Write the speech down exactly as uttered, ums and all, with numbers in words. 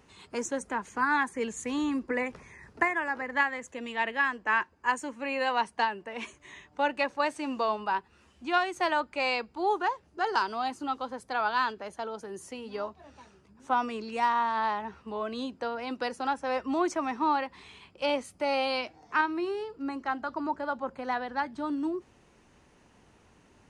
Eso está fácil, simple, pero la verdad es que mi garganta ha sufrido bastante porque fue sin bomba. Yo hice lo que pude, ¿verdad? No es una cosa extravagante, es algo sencillo, familiar, bonito. En persona se ve mucho mejor. Este, a mí me encantó cómo quedó porque la verdad yo nunca...